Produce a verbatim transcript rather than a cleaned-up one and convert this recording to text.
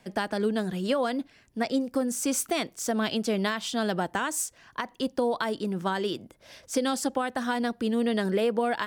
Nagtatalo ng reyon na inconsistent sa mga international na batas at ito ay invalid. Sinusuportahan ng pinuno ng Labor